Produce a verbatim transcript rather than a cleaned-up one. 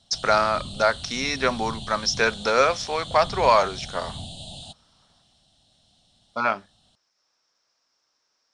Pra, daqui de Hamburgo para Amsterdã foi quatro horas de carro. É.